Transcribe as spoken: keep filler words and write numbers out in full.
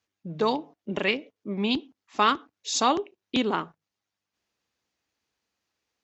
do, re, mi, fa, sol i la.